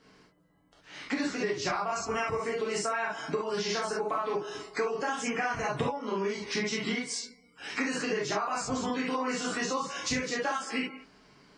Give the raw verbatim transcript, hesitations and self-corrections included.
Crezi că degeaba spunea profetul Isaia douăzeci și șase cu patru, căutați în cartea Domnului și citiți? Credeți că degeaba a spus Mântuitorul Iisus Hristos, cercetați